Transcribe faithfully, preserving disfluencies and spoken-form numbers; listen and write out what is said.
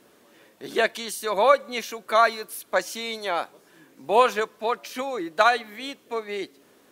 які сьогодні шукають спасіння. Боже, почуй, дай відповідь